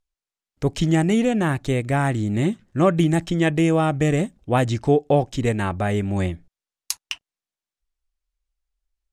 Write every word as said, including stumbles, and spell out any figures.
Tukinyanĩire nake ngari-inĩ, no ndinakinya ndĩ wa mbere, Wanjikũ okire namba ĩmwe.